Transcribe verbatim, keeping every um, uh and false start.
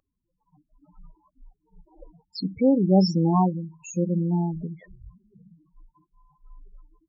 Теперь я знаю Чернобыль.